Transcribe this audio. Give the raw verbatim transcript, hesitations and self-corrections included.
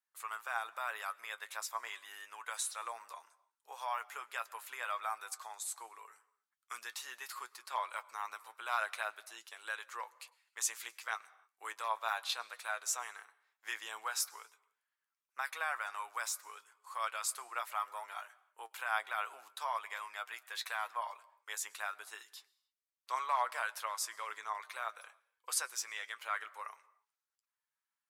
från en välbärgad medelklassfamilj i nordöstra London och har pluggat på flera av landets konstskolor. Under tidigt sjuttiotal öppnade han den populära klädbutiken Let It Rock med sin flickvän och idag världskända kläddesignern Vivienne Westwood. McLaren och Westwood skördar stora framgångar och präglar otaliga unga britters klädval med sin klädbutik. De lagar trasiga originalkläder och sätter sin egen prägel på dem.